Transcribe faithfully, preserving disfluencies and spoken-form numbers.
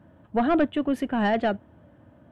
वहाँ बच्चों को सिखाया जाता